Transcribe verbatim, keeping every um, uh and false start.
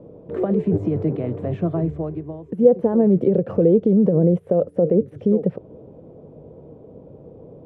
qualifizierte Geldwäscherei vorgeworfen. Sie hat zusammen mit ihrer Kollegin, der Vanessa Sadetzky,